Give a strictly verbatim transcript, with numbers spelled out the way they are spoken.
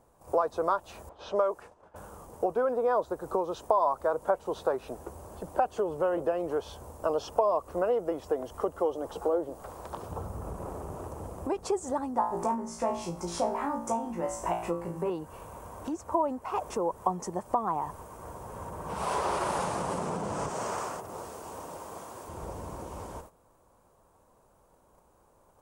light a match, smoke, or do anything else that could cause a spark at a petrol station. See, petrol is very dangerous, and a spark from any of these things could cause an explosion. Richard's lined up a demonstration to show how dangerous petrol can be. He's pouring petrol onto the fire.